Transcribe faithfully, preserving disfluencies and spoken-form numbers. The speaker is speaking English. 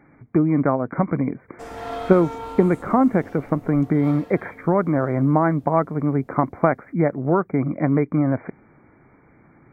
billion-dollar companies. So in the context of something being extraordinary and mind-bogglingly complex, yet working and making an